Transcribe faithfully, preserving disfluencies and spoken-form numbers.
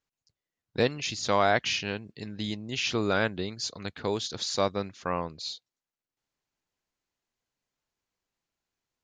Then she saw action in the initial landings on the coast of southern France.